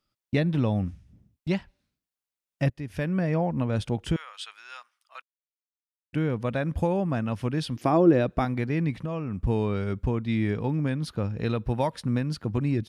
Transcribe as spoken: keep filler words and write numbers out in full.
janteloven. Ja. At det fandme er i orden at være struktør og så videre. Og dør, hvordan prøver man at få det som faglærer banket ind i knolden på, øh, på de unge mennesker, eller på voksne mennesker på niogtyve